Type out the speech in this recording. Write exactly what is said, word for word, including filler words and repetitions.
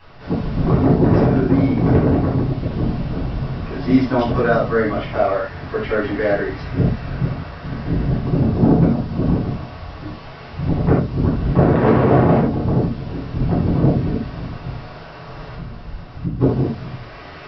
to the E, because these don't put out very much power for charging batteries.